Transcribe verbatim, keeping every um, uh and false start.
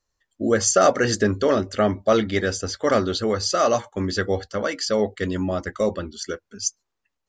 U S A president Donald Trump allkirjastas korralduse U S A lahkumise kohta Vaikse ookeani maade kaubandusleppest.